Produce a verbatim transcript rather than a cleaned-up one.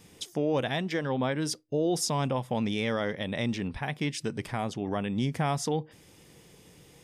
Ford and General Motors all signed off on the aero and engine package that the cars will run in Newcastle.